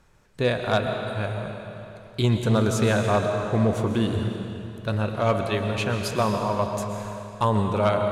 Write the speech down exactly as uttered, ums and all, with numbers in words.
Det är eh, internaliserad homofobi. Den här överdrivna känslan av att andra